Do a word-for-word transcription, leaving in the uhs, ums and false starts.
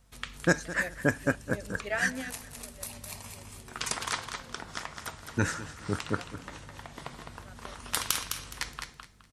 Piranha